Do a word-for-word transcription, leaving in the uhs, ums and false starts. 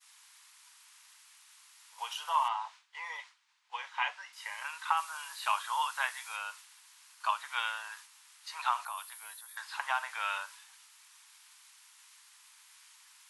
我知道啊，因为我孩子以前他们小时候在这个搞这个，经常搞这个，就是参加那个